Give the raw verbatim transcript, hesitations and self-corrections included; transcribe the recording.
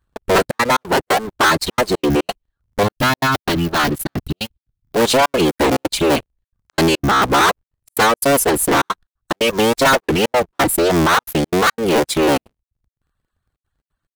પોતાના વતન પાછા જઈને પોતાના પરિવાર સાથે ઉજવણી કરે છે અને મા બાપ, સાસુ સસરા અને બીજા વડીલો પાસે માફી માંગે છે.